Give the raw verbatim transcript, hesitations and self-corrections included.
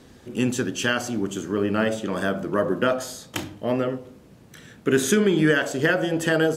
into the chassis, which is really nice. You don't have the rubber ducks on them. But assuming you actually have the antennas